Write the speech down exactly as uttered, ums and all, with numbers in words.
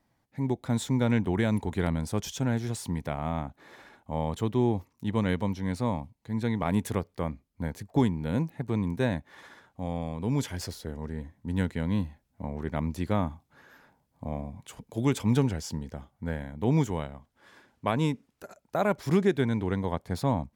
행복한 순간을 노래한 곡이라면서 추천을 해주셨습니다. 어, 저도 이번 앨범 중에서 굉장히 많이 들었던, 네, 듣고 있는 헤븐인데 어, 너무 잘 썼어요. 우리 민혁이 형이, 어, 우리 람디가 어, 곡을 점점 잘 씁니다. 네, 너무 좋아요. 많이 따, 따라 부르게 되는 노래인 것 같아서